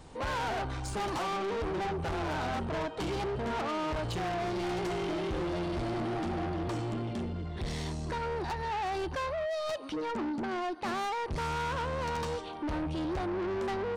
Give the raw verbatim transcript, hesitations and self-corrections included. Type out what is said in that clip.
សូមអង្គនឹងតាប្រទានប្រជ័យកងអើយកងខ្ញុំបើតែកាយនឹងគិលិននឹង